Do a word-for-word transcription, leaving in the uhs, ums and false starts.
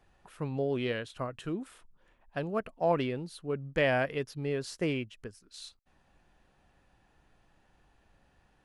from Molière's Tartuffe, and what audience would bear its mere stage business?